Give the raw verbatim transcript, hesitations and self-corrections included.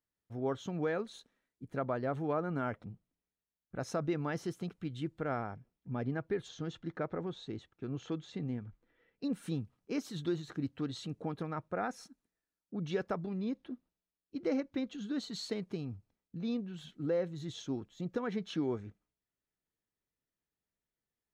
o Orson Welles e trabalhava o Alan Arkin. Para saber mais, vocês têm que pedir para Marina Persson explicar para vocês, porque eu não sou do cinema. Enfim, esses dois escritores se encontram na praça, o dia está bonito e, de repente, os dois se sentem lindos, leves e soltos. Então a gente ouve...